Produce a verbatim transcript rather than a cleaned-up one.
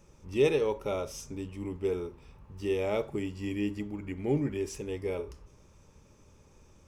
jeere Okas nde Diourbel jeeya koye jeereji ɓurɗi mawnude e Sénégal.